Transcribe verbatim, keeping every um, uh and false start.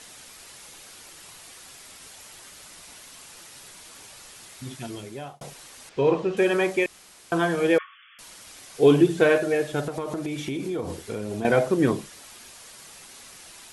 İnşallah. Ya doğrusunu söylemek gerekirse hani öyle o lüks hayatı veya şatafatın bir şeyim yok. E, merakım yok.